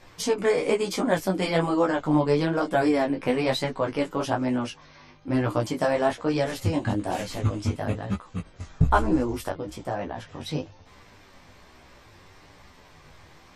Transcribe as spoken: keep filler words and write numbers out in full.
Siempre he dicho unas tonterías muy gordas, como que yo en la otra vida querría ser cualquier cosa menos, menos Conchita Velasco, y ahora estoy encantada de ser Conchita Velasco. A mí me gusta Conchita Velasco, sí.